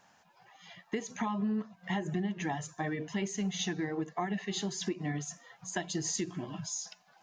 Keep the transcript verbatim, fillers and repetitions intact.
This problem has been addressed by replacing sugar with artificial sweeteners such as sucralose.